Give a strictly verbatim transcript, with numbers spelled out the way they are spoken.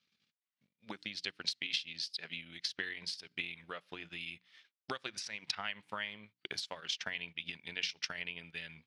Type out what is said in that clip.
with these different species, have you experienced it being roughly the roughly the same time frame as far as training, begin initial training, and then